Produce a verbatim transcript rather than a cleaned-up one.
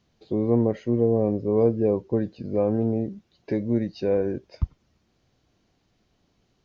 basoza amashuri abanza bajyaga gukora ikizamini gitegura icya Leta.